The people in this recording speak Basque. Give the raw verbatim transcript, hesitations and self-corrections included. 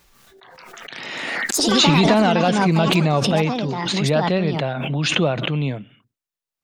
Txikitan argazki makina opaitu zidaten eta gustua hartu nion.